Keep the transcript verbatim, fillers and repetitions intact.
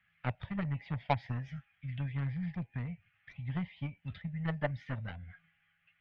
Après l'annexion française, il devient juge de paix, puis greffier au tribunal d'Amsterdam.